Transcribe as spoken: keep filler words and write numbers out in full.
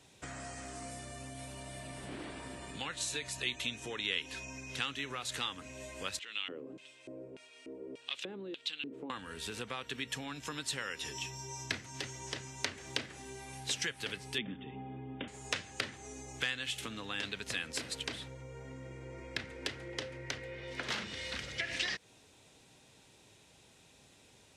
March sixth, eighteen forty-eight, County Roscommon, Western Ireland. A family of tenant farmers is about to be torn from its heritage, stripped of its dignity, banished from the land of its ancestors.